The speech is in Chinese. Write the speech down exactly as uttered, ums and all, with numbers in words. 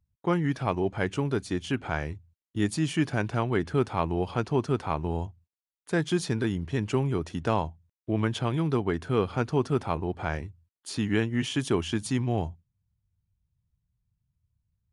关于塔罗牌中的节制牌，也继续谈谈韦特塔罗和透特塔罗。在之前的影片中有提到，我们常用的韦特和透特塔罗牌起源于十九世纪末。